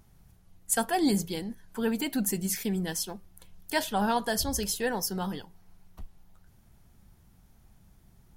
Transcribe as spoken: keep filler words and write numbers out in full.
Certaines lesbiennes, pour éviter toutes ces discriminations, cachent leur orientation sexuelle en se mariant.